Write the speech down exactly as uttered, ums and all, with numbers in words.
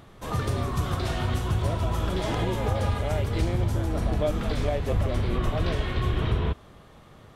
Ah, aqui mesmo o barulho do glider aqui.